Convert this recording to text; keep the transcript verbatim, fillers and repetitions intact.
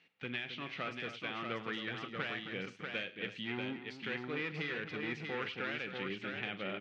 The National Trust has found over years of practice that if you strictly adhere to these four strategies and have a